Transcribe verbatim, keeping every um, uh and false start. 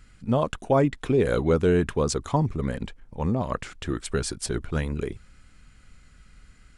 not quite clear whether it was a compliment or not to express it so plainly.